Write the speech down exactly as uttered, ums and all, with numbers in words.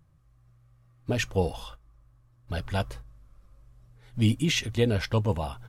Mein Spruch, mein Blatt. Wie ich ein kleiner Stopper war,